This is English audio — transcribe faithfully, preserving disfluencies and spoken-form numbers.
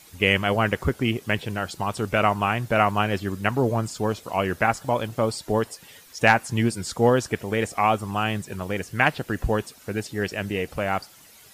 game, I wanted to quickly mention our sponsor, BetOnline. BetOnline is your number one source for all your basketball info, sports, stats, news, and scores. Get the latest odds and lines and the latest matchup reports for this year's N B A playoffs